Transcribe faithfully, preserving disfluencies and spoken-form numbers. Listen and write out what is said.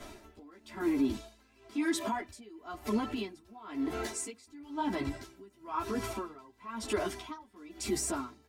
for eternity. Here's part two of Philippians one, six through eleven with Robert Furrow, pastor of Calvary, Tucson.